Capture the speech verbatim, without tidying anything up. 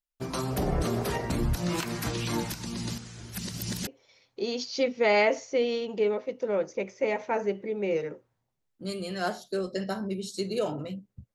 E estivesse em Game of Thrones, o que, é que você ia fazer primeiro? Menina, eu acho que eu tentava me vestir de homem.